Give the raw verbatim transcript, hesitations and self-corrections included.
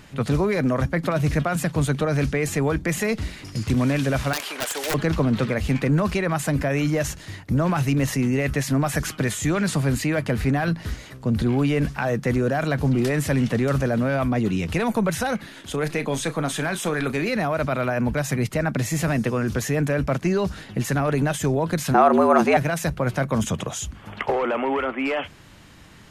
del gobierno. Respecto a las discrepancias con sectores del P S o el P C, el timonel de la Falange, Ignacio Walker, comentó que la gente no quiere más zancadillas, no más dimes y diretes, no más expresiones ofensivas que al final contribuyen a deteriorar la convivencia al interior de la nueva mayoría. Queremos conversar sobre este Consejo Nacional, sobre lo que viene ahora para la democracia cristiana, precisamente con el presidente del partido, el senador Ignacio Walker. Senador, muy buenos días, gracias por estar con nosotros. Hola, muy buenos días.